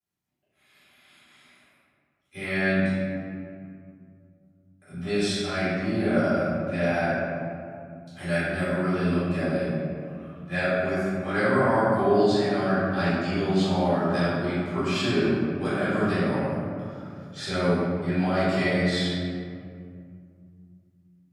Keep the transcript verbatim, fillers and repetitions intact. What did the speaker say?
And this idea that, and I've never really looked at it, that with whatever our goals and our ideals are that we pursue, whatever they are. So in my case,